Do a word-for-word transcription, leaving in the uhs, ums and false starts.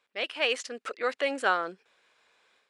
Make haste and put your things on.